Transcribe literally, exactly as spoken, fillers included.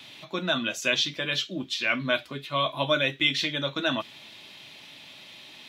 akkor nem leszel sikeres úgysem, mert hogyha ha van egy pékséged, akkor nem a